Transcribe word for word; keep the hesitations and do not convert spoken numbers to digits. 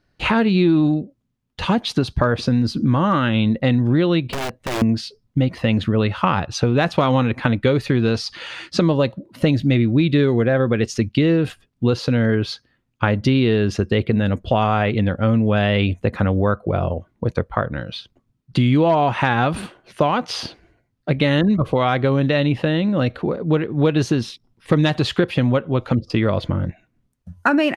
how do you touch this person's mind and really get things, make things really hot? So that's why I wanted to kind of go through this, some of like things maybe we do or whatever, but it's to give listeners ideas that they can then apply in their own way that kind of work well with their partners. Do you all have thoughts? Again, before I go into anything, like what what, what is this from that description? What what comes to your all's mind? I mean,